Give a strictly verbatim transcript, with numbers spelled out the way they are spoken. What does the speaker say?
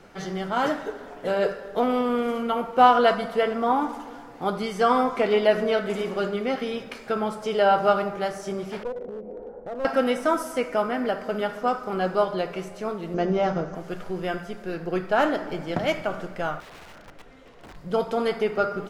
En général, euh, on en parle habituellement en disant quel est l'avenir du livre numérique, commence-t-il à avoir une place significative. À ma connaissance, c'est quand même la première fois qu'on aborde la question d'une manière qu'on peut trouver un petit peu brutale et directe, en tout cas, dont on n'était pas coutumier.